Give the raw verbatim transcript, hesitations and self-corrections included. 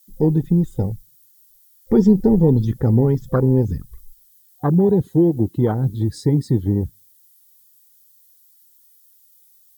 ou definição. Pois então vamos de Camões para um exemplo. Amor é fogo que arde sem se ver.